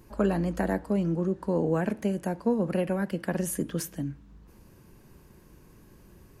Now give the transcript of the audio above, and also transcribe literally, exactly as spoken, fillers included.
lanetarako inguruko uharteetako obreroak ekarri zituzten.